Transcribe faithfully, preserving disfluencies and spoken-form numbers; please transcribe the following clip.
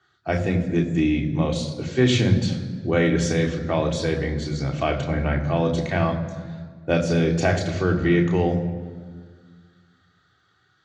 I think that the most efficient way to save for college savings is in a five twenty-nine college account. That's a tax-deferred vehicle.